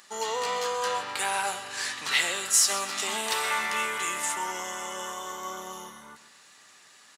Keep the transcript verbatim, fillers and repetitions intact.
Woke out and had something beautiful.